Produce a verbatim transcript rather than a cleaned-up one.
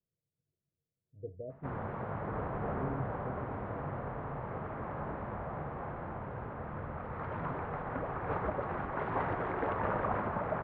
The button